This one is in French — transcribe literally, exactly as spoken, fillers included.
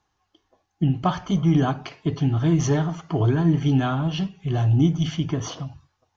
Une partie du lac est une réserve pour l'alvinage et la nidification.